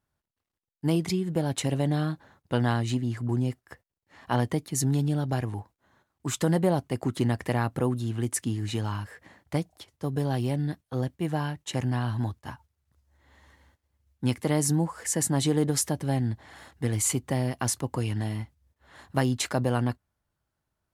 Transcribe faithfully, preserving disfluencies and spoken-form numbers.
Nejdřív byla červená, plná živých buněk, ale teď změnila barvu. Už to nebyla tekutina, která proudí v lidských žilách. Teď to byla jen lepivá černá hmota. Některé z much se snažily dostat ven, byly syté a spokojené. Vajíčka byla na